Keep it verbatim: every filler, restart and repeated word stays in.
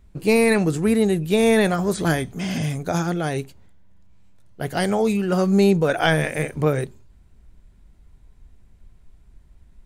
again and was reading it again, and I was like, man, God, like, like I know you love me, but I, but